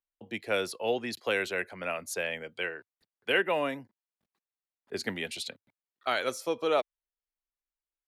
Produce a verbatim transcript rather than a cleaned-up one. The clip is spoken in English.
because all these players are coming out and saying that they're they're going. It's going to be interesting. All right, let's flip it up.